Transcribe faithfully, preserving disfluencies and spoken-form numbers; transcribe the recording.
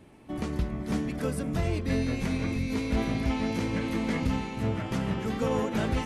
Because maybe you're gonna